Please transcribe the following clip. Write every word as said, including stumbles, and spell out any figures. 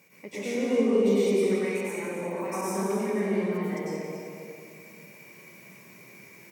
I truly believe she is a great example of how someone can remain authentic.